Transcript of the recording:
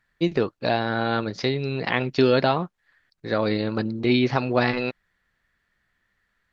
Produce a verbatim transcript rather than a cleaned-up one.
biết được à, mình sẽ ăn trưa ở đó, rồi mình đi tham quan